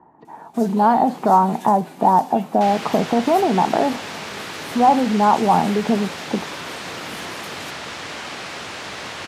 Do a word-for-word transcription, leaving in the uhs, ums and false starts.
was not as strong as that of the closer family members. Red is not worn because it's the